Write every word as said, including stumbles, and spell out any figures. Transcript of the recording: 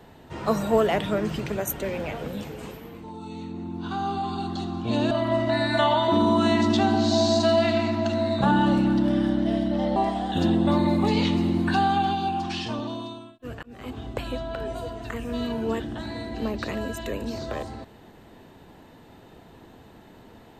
a hole at home. People are staring at me. So I'm at Pip. I don't know what my granny is doing here, but